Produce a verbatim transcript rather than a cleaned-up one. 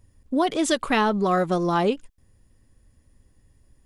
What is a crab larva like?